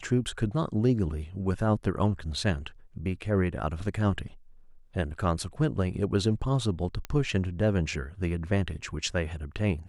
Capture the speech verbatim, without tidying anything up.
troops could not legally, without their own consent, be carried out of the county, and consequently it was impossible to push into Devonshire the advantage which they had obtained.